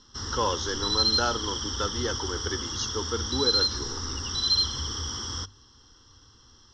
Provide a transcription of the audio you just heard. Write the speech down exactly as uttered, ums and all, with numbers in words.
Cose non andarono tuttavia come previsto per due ragioni.